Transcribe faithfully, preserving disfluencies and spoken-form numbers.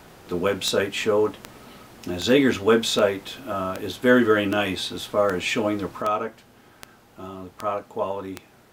the website showed. Now, Zager's website uh, is very, very nice as far as showing their product, uh, the product quality